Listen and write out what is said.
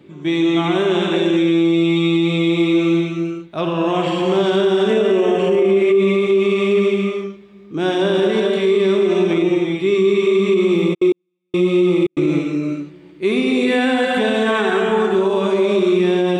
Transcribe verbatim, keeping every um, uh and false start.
بالعالمين الرحمن الرحيم مالك يوم الدين إياك نعبد وإياك